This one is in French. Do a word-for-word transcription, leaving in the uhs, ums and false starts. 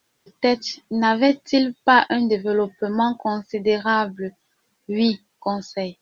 Peut-être n'avait-il pas un développement considérable ? Oui, Conseil.